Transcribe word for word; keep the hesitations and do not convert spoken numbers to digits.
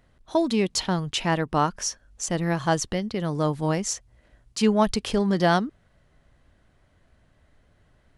"Hold your tongue, chatterbox," said her husband in a low voice. "Do you want to kill Madame?"